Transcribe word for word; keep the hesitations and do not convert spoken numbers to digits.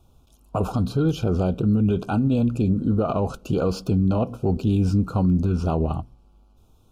Auf französischer Seite mündet annähernd gegenüber auch die aus dem Nordvogesen kommende Sauer.